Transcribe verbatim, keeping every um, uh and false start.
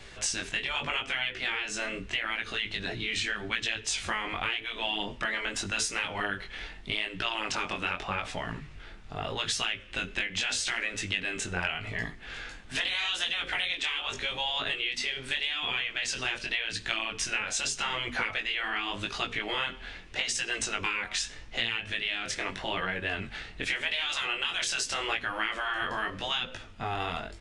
If they do open up their A P Is, then theoretically you could use your widgets from iGoogle, bring them into this network, and build on top of that platform. Uh, it looks like that they're just starting to get into that on here. Videos, they do a pretty good job with Google and YouTube video. All you basically have to do is go to that system, copy the U R L of the clip you want, paste it into the box, hit add video, it's going to pull it right in. If your video is on another system like a Rever or a Blip, uh,